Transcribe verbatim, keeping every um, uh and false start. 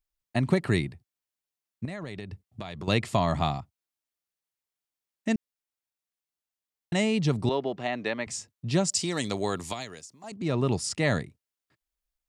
and Quick Read. Narrated by Blake Farha. In an age of global pandemics, just hearing the word virus might be a little scary.